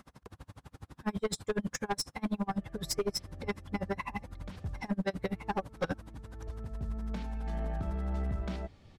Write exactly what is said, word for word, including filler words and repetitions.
I just don't trust anyone who says they've never had hamburger helper.